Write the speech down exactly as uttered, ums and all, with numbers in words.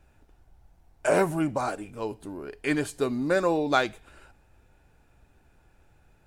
Everybody go through it. And it's the mental, like,